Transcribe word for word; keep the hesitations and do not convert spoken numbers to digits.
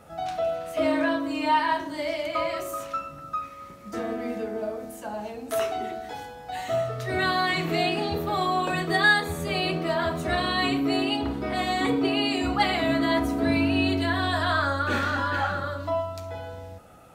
Tear up the atlas. Don't read the road signs. Driving for the sake of driving anywhere that's freedom.